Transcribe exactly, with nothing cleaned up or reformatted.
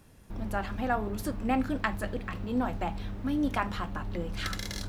มันจะทำให้เรารู้สึกแน่นขึ้นอาจจะอึดอัดนิดหน่อยแต่ไม่มีการผ่าตัดเลยค่ะ